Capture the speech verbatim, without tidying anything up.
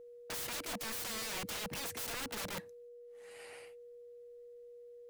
Fik det europæiske samarbejde